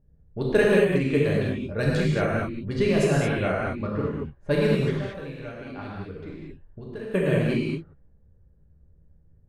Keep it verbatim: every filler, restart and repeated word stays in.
Uttarakhand cricket அணி Ranji trophy, Vijay Hazare trophy மற்றும் Syed Mushtaq Ali trophy ஆகியவற்றில் உத்தரகண்ட் அணியை